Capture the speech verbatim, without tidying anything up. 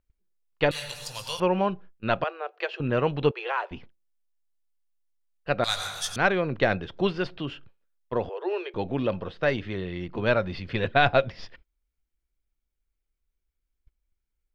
και αν το χωματόδρομο να πάνε να πιάσουν νερό που το πηγάδι. Καταλάβουν το σενάριο, πιάνουν τις κούζες τους, προχωρούν, η κοκούλα μπροστά, η, η κουμέρα της, η φιλενάδα της.